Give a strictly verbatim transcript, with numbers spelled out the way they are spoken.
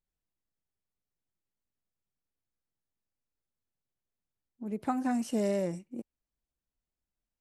우리 평상시에